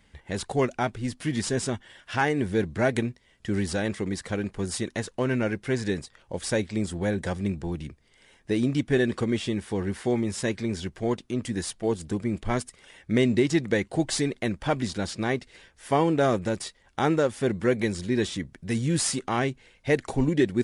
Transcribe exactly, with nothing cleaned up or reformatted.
has called up his predecessor Hein Verbruggen to resign from his current position as honorary president of cycling's well-governing body. The Independent Commission for Reform in Cycling's report into the sport's doping past, mandated by Cookson and published last night, found out that under Verbruggen's leadership, the U C I had colluded with